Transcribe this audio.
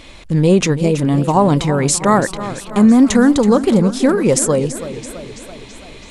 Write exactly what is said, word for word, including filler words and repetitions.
The Major gave an involuntary start, and then turned to look at him curiously.